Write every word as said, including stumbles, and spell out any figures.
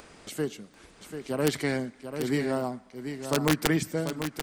Desfecho. Desfecho. ¿Queréis que, ¿Queréis que, diga, que diga? Estoy muy triste. Estoy muy triste.